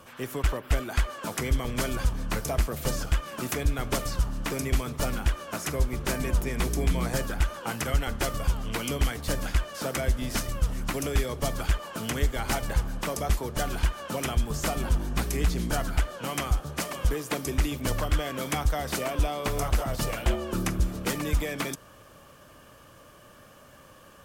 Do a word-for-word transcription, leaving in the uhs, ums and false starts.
If a propeller, okay, Manuela, but a professor. If in a what, Tony Montana, I score with anything, open my header, and down a dabba, follow my cheddar, Sabagisi, follow your baba, Mwega Hada, Tobacco Dalla, Bola Musala, Akejim Braba, Norma, based on believe, no comment, no Makashi, allow, Makashi, allow. Any game.